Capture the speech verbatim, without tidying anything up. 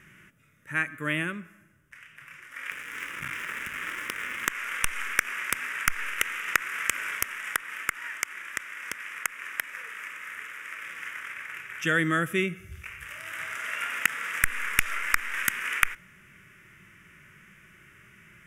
Pat Graham. Jerry Murphy.